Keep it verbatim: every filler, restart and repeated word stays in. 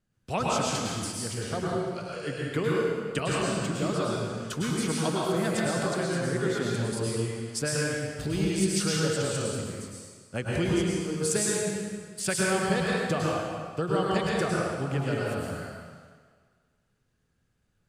bunch of tweets yesterday, probably a good dozen, two dozen tweets from other fans, Falcons fans and Raiders fans mostly, saying, please trade us Justin Fields. Like, please, saying, second round pick, done. Third round pick, done. We'll give that up.